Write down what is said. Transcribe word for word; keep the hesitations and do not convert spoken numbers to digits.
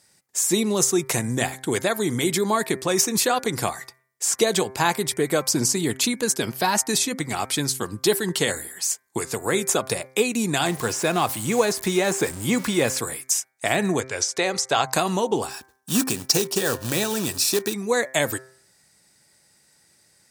Seamlessly connect with every major marketplace and shopping cart. Schedule package pickups and see your cheapest and fastest shipping options from different carriers, with rates up to eighty-nine percent off U S P S and U P S rates. And with the Stamps dot com mobile app, you can take care of mailing and shipping wherever.